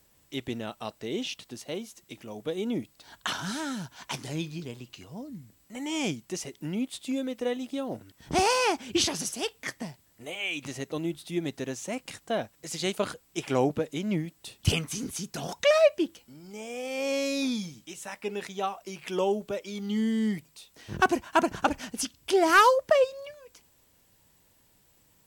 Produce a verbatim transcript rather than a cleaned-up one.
Ich bin ein Atheist, das heisst, ich glaube in nichts. Ah, eine neue Religion? Nein, nein, das hat nichts zu tun mit Religion. Hä, ist das eine Sekte? Nein, das hat auch nichts zu tun mit einer Sekte. Es ist einfach, ich glaube in nichts. Dann sind Sie doch gläubig? Nein, ich sage euch ja, ich glaube in nichts. Aber, aber, aber, Sie glauben in nichts?